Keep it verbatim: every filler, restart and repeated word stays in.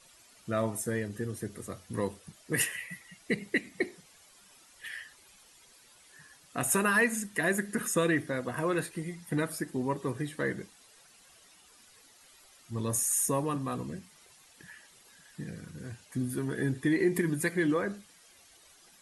لا هو بس هي ميتين وستة صح، برافو. اصل انا عايزك عايزك تخسري، فبحاول اشككك في نفسك وبرضه مفيش فايده. ملصمه المعلومات. يا- انت انت انت اللي بتذاكري الوقت.